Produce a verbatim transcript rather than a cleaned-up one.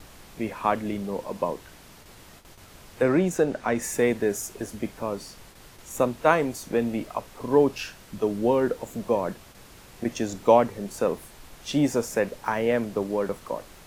we hardly know about. The reason I say this is because sometimes when we approach the Word of God, which is God Himself, Jesus said, I am the Word of God.